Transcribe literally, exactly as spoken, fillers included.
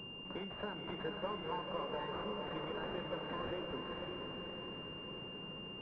Une femme qui se centre encore d'un coup finira de se manger tout.